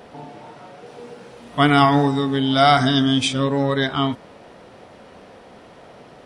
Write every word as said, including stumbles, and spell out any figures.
ونعوذ بالله من شرور أنفسنا